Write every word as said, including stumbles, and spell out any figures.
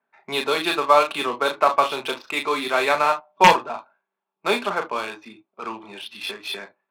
Nie dojdzie do walki Roberta Parzęczewskiego i Ryana Forda. No i trochę poezji również dzisiaj się